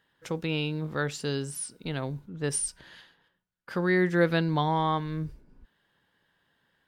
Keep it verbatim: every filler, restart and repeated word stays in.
spiritual being versus, you know, this career-driven mom.